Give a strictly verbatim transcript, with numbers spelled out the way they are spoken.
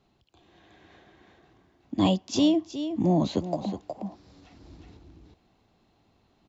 найти музыку